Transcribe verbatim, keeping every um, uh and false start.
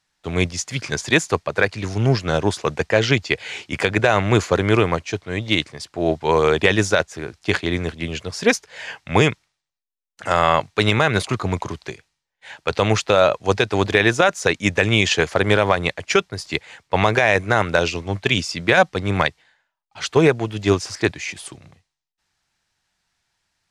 то мы действительно средства потратили в нужное русло. Докажите. И когда мы формируем отчетную деятельность по реализации тех или иных денежных средств, мы э, понимаем, насколько мы крутые. Потому что вот эта вот реализация и дальнейшее формирование отчетности помогает нам даже внутри себя понимать, а что я буду делать со следующей суммой.